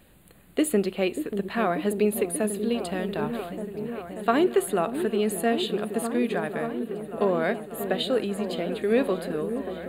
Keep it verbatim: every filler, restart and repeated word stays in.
This indicates that the power has been successfully turned off. Find the slot for the insertion of the screwdriver, or Special Easy Change Removal tool,